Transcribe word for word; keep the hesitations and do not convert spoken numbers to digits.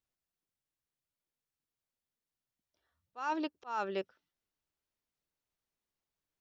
павлик павлик